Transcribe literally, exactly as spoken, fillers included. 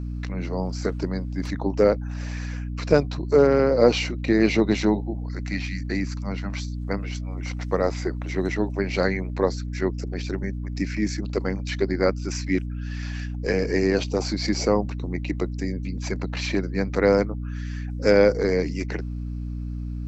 que nos vão certamente dificultar. Portanto, uh, acho que é jogo a jogo, aqui é isso que nós vamos, vamos nos preparar sempre. Jogo a jogo, vem já em um próximo jogo também extremamente muito difícil, também um dos candidatos a subir é, é esta associação, porque é uma equipa que tem vindo sempre a crescer de ano para ano, uh, uh, e acredito